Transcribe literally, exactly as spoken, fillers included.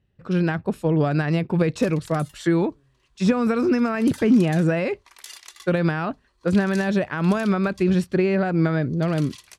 akože na kofolu a na nejakú večeru slabšiu. Čiže on zrazu nemal ani peniaze, ktoré mal. To znamená, že a moja mama tým, že strieľa, máme normálne